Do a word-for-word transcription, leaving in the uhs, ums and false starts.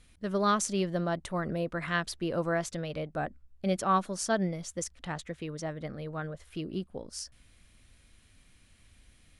The velocity of the mud torrent may perhaps be overestimated, but in its awful suddenness, this catastrophe was evidently one with few equals.